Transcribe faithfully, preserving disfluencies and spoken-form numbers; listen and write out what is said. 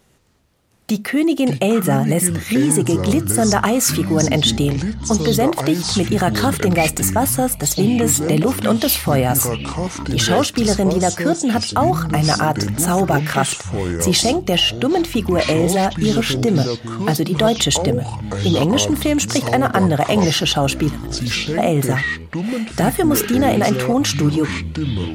Die Königin Die Elsa Königin lässt riesige, Elsa glitzernde lässt Eisfiguren entstehen glitzernde und besänftigt mit ihrer Kraft den Geist des Wassers, des Windes, der Luft und des Feuers. Die Schauspielerin Lina Kürten hat auch eine Art Zauberkraft. Sie schenkt der stummen Figur Elsa ihre Stimme, also die deutsche Stimme. Im englischen Film spricht eine andere englische Schauspielerin Elsa. Dafür muss Dina in ein Tonstudio.